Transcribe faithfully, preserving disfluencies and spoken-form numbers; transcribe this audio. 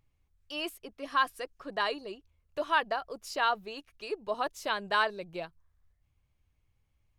ਇਸ ਇਤਿਹਾਸਕ ਖੁਦਾਈ ਲਈ ਤੁਹਾਡਾ ਉਤਸ਼ਾਹ ਵੇਖ ਕੇ ਬਹੁਤ ਸ਼ਾਨਦਾਰ ਲੱਗਿਆ!